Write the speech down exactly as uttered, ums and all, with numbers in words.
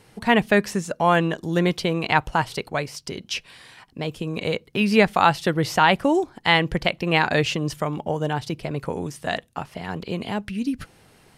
kind of focuses on limiting our plastic wastage, making it easier for us to recycle and protecting our oceans from all the nasty chemicals that are found in our beauty products.